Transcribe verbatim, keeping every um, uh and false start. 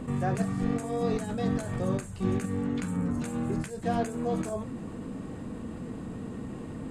だがをやめた時ぶつかることも